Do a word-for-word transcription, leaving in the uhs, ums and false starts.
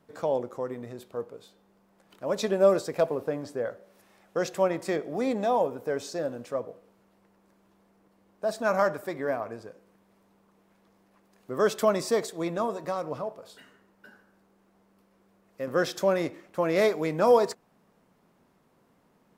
called according to his purpose. I want you to notice a couple of things there. Verse twenty-two, we know that there's sin and trouble. That's not hard to figure out, is it? But verse twenty-six, we know that God will help us. In verse twenty, twenty-eight, we know it's